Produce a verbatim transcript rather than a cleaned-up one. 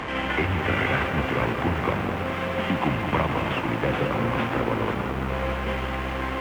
Hem de regar natural punt com i comprovar la solidesa del nostre valor.